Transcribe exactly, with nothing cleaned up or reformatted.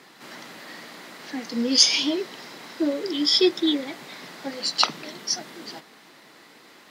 for the music. Well, you should do it. I'll just check it. Something's up.